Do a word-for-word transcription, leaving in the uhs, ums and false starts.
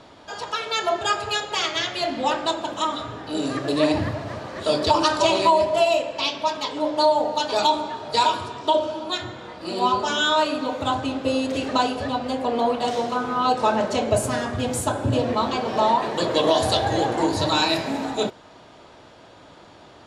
เป็นไงตัวจับอัดเจโคเต้แต่คนแต่ลูกโดคนแต่ต้องจับตุ่มนะหัวใบลูกปลาตีปีตีใบขยมในคนลอยได้ลูกใบก่อนแต่เจนภาษาเพียงสักเพียงน้องไงลูกน้องลูกก็รอสักครู่ครูสนาย